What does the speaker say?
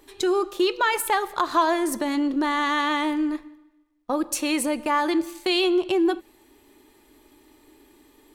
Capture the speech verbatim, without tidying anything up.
to keep myself a husbandman. Oh, 'tis a gallant thing in the